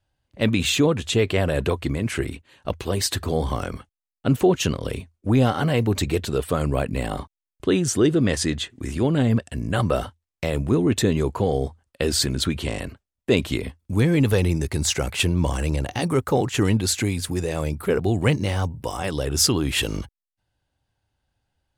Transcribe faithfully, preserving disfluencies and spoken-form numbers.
And be sure to check out our documentary, A Place to Call Home. Unfortunately, we are unable to get to the phone right now. Please leave a message with your name and number, and we'll return your call as soon as we can. Thank you. We're innovating the construction, mining, and agriculture industries with our incredible Rent Now, Buy Later solution.